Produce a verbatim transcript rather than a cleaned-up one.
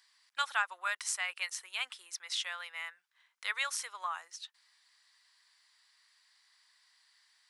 Not that I have a word to say against the Yankees, Miss Shirley, ma'am. They're real civilised.